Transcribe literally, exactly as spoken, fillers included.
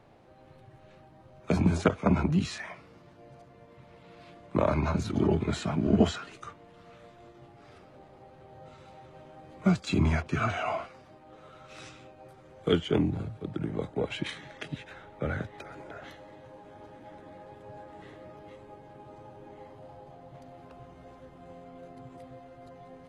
از نظر من دیسه مع الزورون صابو وصليك ما تجيني attirare عشان أدري ما ماشي كي رأيت عنه